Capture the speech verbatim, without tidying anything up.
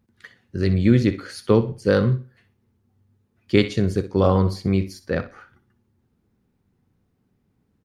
The music stopped then, catching the clown's mid-step.